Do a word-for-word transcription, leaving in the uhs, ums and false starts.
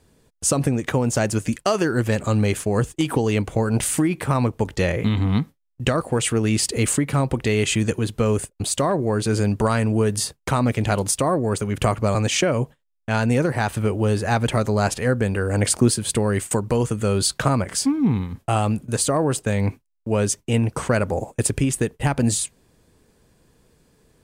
something that coincides with the other event on May fourth, equally important, Free Comic Book Day. Mm-hmm. Dark Horse released a Free Comic Book Day issue that was both Star Wars, as in Brian Wood's comic entitled Star Wars that we've talked about on the show, uh, and the other half of it was Avatar The Last Airbender, an exclusive story for both of those comics. Hmm. Um, the Star Wars thing was incredible. It's a piece that happens